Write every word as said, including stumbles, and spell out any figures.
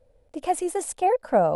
Because he's a scarecrow.